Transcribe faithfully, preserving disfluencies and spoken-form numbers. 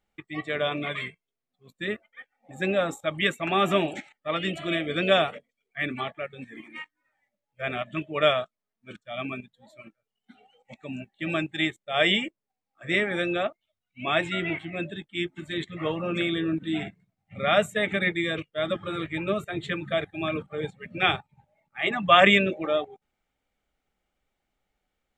కల్పించాడా అన్నది చూస్తే నిజంగా సభ్య సమాజం తలదించుకునే విధంగా ఆయన మాట్లాడడం జరిగింది. దాని అర్థం కూడా మీరు చాలామంది చూసి ఉంటారు. ఒక ముఖ్యమంత్రి స్థాయి, అదేవిధంగా మాజీ ముఖ్యమంత్రి కీర్తిశేషులు గౌరవనీయులైనటువంటి రాజశేఖర రెడ్డి గారు పేద ప్రజలకు ఎన్నో సంక్షేమ కార్యక్రమాలు ప్రవేశపెట్టినా ఆయన భార్యను కూడా